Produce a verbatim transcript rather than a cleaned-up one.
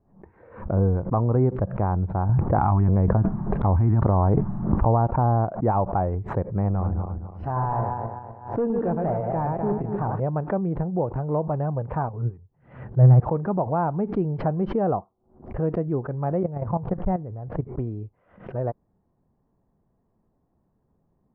เออต้องรีบจัดการซะจะเอายังไงก็เอาให้เรียบร้อยเพราะว่าถ้ายาวไปเสร็จแน่นอนใช่ซึ่งกระแสการพูดถึงข่าวนี้มันก็มีทั้งบวกทั้งลบนะเหมือนข่าวอื่นหลายๆคนก็บอกว่าไม่จริงฉันไม่เชื่อหรอกเธอจะอยู่กันมาได้ยังไงห้องแคบๆอย่างนั้นสิบปีหลายๆ